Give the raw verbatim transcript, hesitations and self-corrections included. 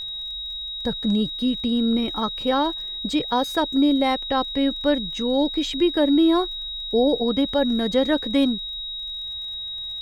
तकनीकी टीम ने आखेआ जे अस अपने लैपटापें उप्पर जो किश बी करने आं, ओह् ओह्दे पर नजर रखदे न।